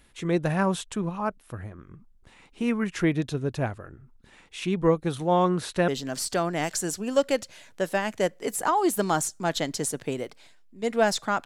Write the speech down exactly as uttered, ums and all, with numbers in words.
She made the house too hot for him. He retreated to the tavern. She broke his long stem vision of StoneX as we look at the fact that it's always the much, much anticipated Midwest Crop